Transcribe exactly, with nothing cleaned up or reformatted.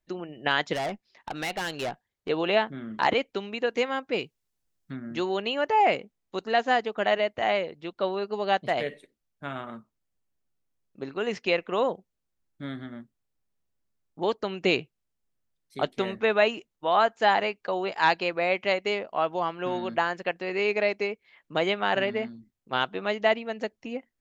तू नाच रहा है, अब मैं कहाँ गया, ये बोलेगा अरे तुम भी तो थे वहां पे, जो वो नहीं होता है पुतला सा जो खड़ा रहता है जो कौवे को भगाता है, हाँ बिल्कुल स्केयर क्रो, वो तुम थे। और तुम पे भाई बहुत सारे कौवे आके बैठ रहे थे और वो हम लोगों को डांस करते हुए देख रहे थे, मजे मार रहे थे, वहां पे मजेदारी बन सकती है।